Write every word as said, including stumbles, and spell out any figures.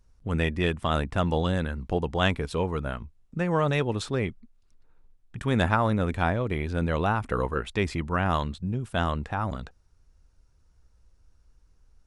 When they did finally tumble in and pull the blankets over them, they were unable to sleep. Between the howling of the coyotes and their laughter over Stacy Brown's newfound talent,